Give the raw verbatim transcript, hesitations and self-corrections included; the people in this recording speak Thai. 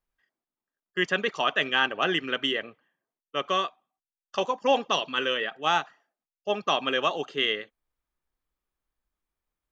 คือฉันไปขอแต่งงานแต่ว่าริมระเบียงแล้วก็เขาก็โพร่งตอบมาเลยอะว่าโพร่งตอบมาเลยว่าโอเค